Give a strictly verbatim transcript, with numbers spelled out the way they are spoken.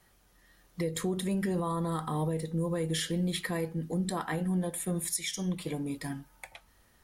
Der Totwinkelwarner arbeitet nur bei Geschwindigkeiten unter hundertfünfzig Stundenkilometern.